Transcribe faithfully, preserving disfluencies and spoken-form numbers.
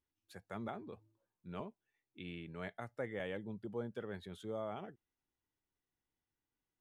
se están dando, ¿no? Y no es hasta que hay algún tipo de intervención ciudadana